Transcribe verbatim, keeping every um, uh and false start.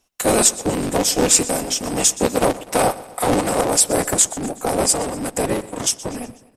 Cadascun dels sol·licitants només podrà optar a una de les beques convocades en la matèria corresponent.